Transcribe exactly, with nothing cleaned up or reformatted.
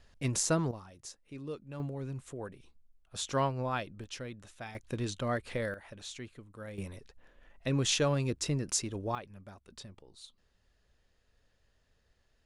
In some lights, he looked no more than forty. A strong light betrayed the fact that his dark hair had a streak of gray in it, and was showing a tendency to whiten about the temples.